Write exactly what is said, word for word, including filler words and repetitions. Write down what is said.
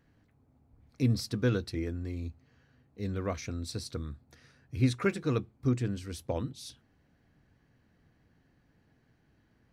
instability in the in the Russian system. He's critical of Putin's response.